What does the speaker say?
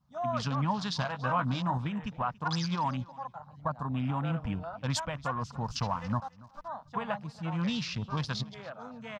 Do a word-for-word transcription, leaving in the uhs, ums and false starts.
Le bisognose sarebbero almeno ventiquattro milioni, quattro milioni in più rispetto allo scorso anno. Quella che si riunisce questa settimana